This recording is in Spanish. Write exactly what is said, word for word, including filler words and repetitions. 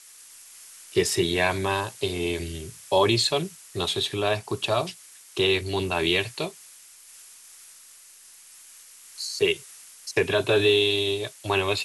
que se llama em, Horizon, no sé si lo has escuchado, que es mundo abierto. Sí, se trata de, bueno,